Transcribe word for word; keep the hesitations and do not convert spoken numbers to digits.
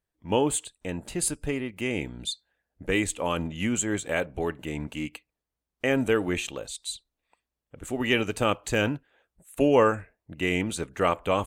Most anticipated games based on users at BoardGameGeek and their wish lists. Before we get into the top ten, four games have dropped off